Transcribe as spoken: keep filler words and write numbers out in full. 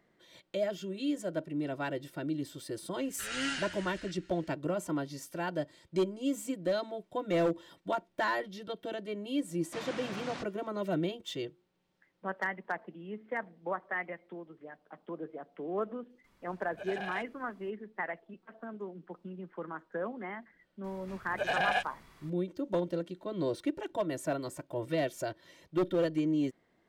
É a juíza da primeira vara de família e sucessões da comarca de Ponta Grossa, magistrada Denise Damo Comel. Boa tarde, doutora Denise. Seja bem-vinda ao programa novamente. Boa tarde, Patrícia. Boa tarde a todos e a, a todas e a todos. É um prazer, mais uma vez, estar aqui passando um pouquinho de informação, né, no, no Rádio da Amapá. Muito bom tê-la aqui conosco. E para começar a nossa conversa, doutora Denise,